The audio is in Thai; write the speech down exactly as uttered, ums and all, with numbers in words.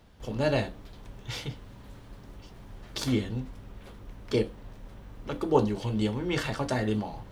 ผมได้แต่เขียนเก็บแล้วก็บ่นอยู่คนเดียวไม่มีใครเข้าใจเลยหมอ